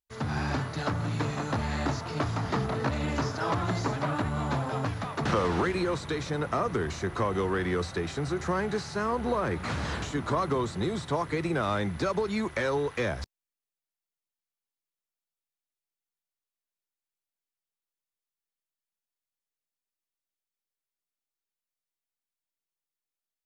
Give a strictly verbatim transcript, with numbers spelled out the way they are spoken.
A radio station other Chicago radio stations are trying to sound like. Chicago's News Talk eighty-nine W L S.